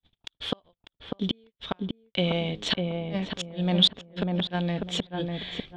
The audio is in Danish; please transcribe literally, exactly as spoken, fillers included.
lige fra øh, manuskripterne til